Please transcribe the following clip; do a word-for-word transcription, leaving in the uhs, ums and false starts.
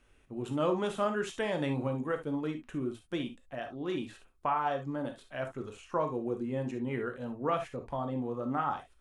It was no misunderstanding when Griffin leaped to his feet at least five minutes after the struggle with the engineer and rushed upon him with a knife.